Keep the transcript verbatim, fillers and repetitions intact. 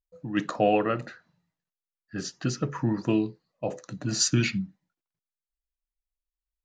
recorded his disapproval of the decision.